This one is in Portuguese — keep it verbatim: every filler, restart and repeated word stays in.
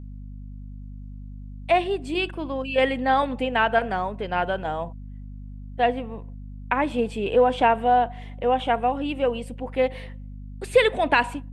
É ridículo. E ele, não, não tem nada não, não tem nada não. Tá, tipo, ai, gente, eu achava, eu achava horrível isso, porque se ele contasse